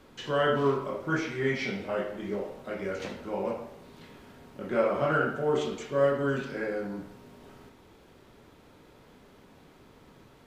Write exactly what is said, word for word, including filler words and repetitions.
Subscriber appreciation type deal, I guess you'd call it. I've got one hundred four subscribers and